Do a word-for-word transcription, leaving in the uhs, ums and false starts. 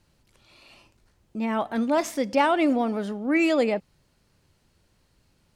Now, unless the doubting one was really a